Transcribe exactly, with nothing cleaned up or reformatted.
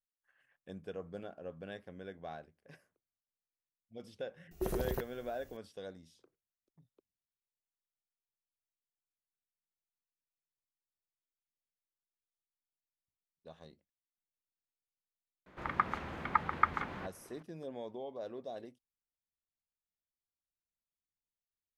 انت ربنا ربنا يكملك بعقلك. ما تشتغل، ربنا يكملك بعقلك وما تشتغليش. ده حقيقي. حسيت ان الموضوع بقى لود عليك؟